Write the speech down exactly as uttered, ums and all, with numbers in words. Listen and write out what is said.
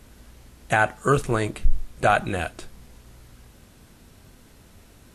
at earthlink dot net.